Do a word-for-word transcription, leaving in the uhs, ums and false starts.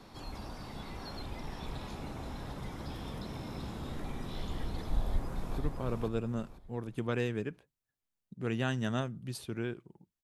Grup arabalarını oradaki baraya verip böyle yan yana bir sürü